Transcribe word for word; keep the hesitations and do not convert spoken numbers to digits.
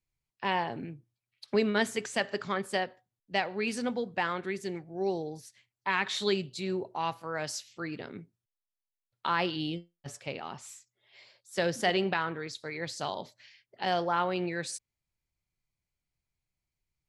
um, we must accept the concept that reasonable boundaries and rules actually do offer us freedom, that is less chaos. So setting boundaries for yourself, allowing your